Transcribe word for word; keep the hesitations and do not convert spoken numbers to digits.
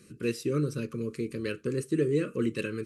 presión, o sea, como que cambiar todo el estilo de vida o literalmente